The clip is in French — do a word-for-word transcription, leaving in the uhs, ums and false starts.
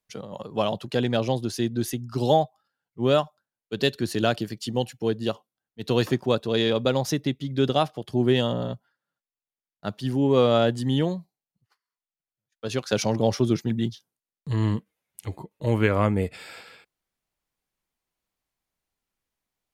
Genre, voilà, en tout cas, l'émergence de ces, de ces grands joueurs, peut-être que c'est là qu'effectivement tu pourrais te dire. Mais t'aurais fait quoi? T'aurais balancé tes pics de draft pour trouver un, un pivot à dix millions? Je suis pas sûr que ça change grand-chose au Schmilblick. Mmh. Donc on verra, mais